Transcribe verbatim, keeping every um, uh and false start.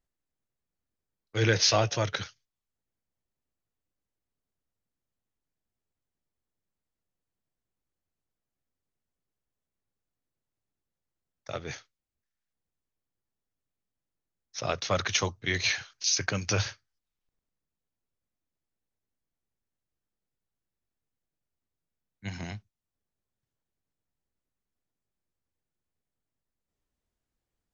Öyle saat farkı. Tabii. Saat farkı çok büyük. Sıkıntı. Hı hı.